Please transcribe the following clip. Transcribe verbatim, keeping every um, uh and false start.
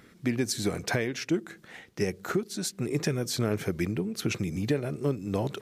bildet sie so ein Teilstück der kürzesten internationalen Verbindung zwischen den Niederlanden und Nord-